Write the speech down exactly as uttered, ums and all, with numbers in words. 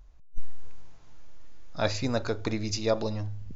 афина как привить яблоню